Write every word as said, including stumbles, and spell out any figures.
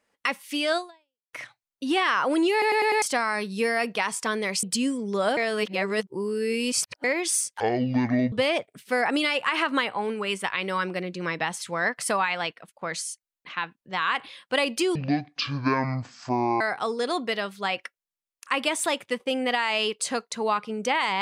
I feel like, yeah, when you're a star, you're a guest on there. So do you look like every stars a little bit for, I mean, I, I have my own ways that I know I'm going to do my best work. So I like, of course, have that. But I do look to them for a little bit of like, I guess like the thing that I took to Walking Dead